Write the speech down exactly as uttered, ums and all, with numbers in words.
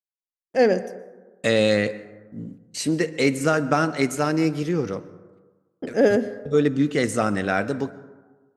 Evet. Eee, şimdi ecza ben eczaneye giriyorum. Eee, böyle büyük eczanelerde bu